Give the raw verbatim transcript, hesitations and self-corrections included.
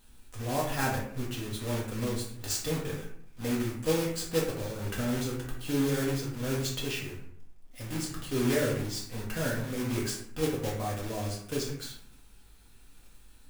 Law of habit, which is one of the most distinctive, may be fully explicable in terms of the peculiarities of nervous tissue, and these peculiarities, in turn, may be explicable by the laws of physics.